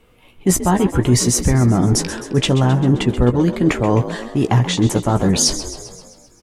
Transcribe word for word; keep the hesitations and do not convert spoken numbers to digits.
His body produces pheromones which allow him to verbally control the actions of others.